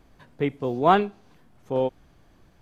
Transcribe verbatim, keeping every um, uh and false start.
Paper one for